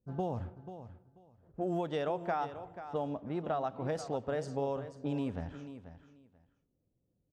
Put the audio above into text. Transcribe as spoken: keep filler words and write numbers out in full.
Zbor. V úvode roka som vybral ako heslo pre zbor iný verš.